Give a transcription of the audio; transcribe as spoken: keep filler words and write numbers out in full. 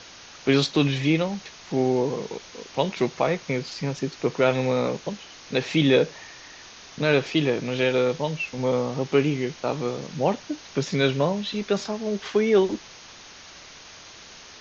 Depois eles todos viram, tipo, pronto, o pai, que eles tinham sido para pegar numa, pronto, na filha, não era filha, mas era, pronto, uma rapariga que estava morta, tipo assim nas mãos, e pensavam que foi ele.